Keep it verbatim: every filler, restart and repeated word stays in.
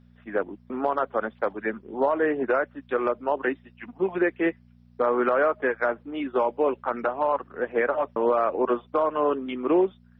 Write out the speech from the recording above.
رسیده بود. ما نتانسته بودیم. ولی هدایت جلاد ماب رئیس جمهور بوده که به ولایات غزنی، زابل، قندهار، هرات و ارزگان و نیمروز